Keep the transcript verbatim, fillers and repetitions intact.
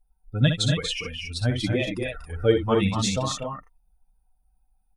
The next question was how to get, get without money to start.